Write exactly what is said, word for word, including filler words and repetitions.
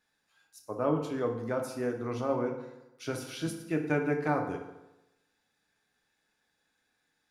Spadały, czyli obligacje drożały przez wszystkie te dekady.